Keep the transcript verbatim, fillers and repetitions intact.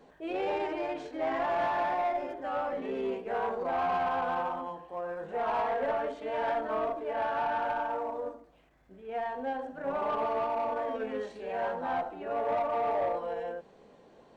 вічне тобі гала, пожалюще нап'яв, в'єне зброю ще нап'є.